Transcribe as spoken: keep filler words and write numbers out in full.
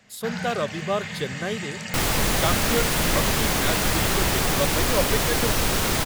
ଆସନ୍ତା ରବିବାର ଚେନ୍ନାଇରେ ଚାମ୍ପିଅନ୍ସ ହକି ମ୍ୟାଚ୍‌ଗୁଡ଼ିକ ଦେଖିବା ପାଇଁ ଅପେକ୍ଷା କରୁଛି।